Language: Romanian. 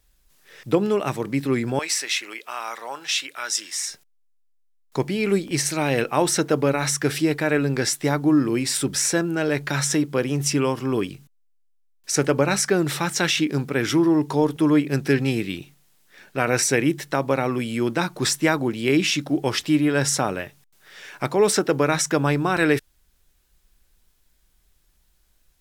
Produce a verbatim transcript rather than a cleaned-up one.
Domnul a vorbit lui Moise și lui Aaron și a zis: Copiii lui Israel au să tăbărască fiecare lângă steagul lui sub semnele casei părinților lui. Să tăbărască în fața și împrejurul cortului întâlnirii. L-a răsărit tabăra lui Iuda cu steagul ei și cu oștirile sale. Acolo să tăbărască mai marele